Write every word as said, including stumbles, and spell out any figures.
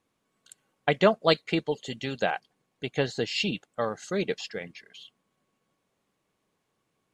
I don't like people to do that, because the sheep are afraid of strangers.